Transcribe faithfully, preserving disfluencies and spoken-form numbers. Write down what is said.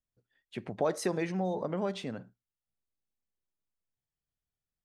Tipo, pode ser o mesmo, a mesma rotina.